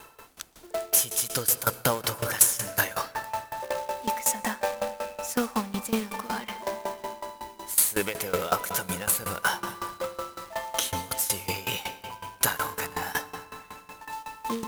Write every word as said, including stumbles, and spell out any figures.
父と慕った男が死んだよ。戦だ。双方に善悪はある。すべてを悪とみなせば気持ちいいだろうかな。いいね。